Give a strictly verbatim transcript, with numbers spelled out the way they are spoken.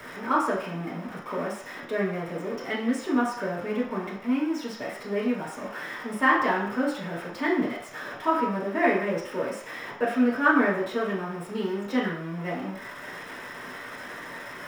and also came in, of course, during their visit, and Mister Musgrove made a point of paying his respects to Lady Russell, and sat down close to her for ten minutes, talking with a very raised voice, but from the clamour of the children on his knees, generally in vain.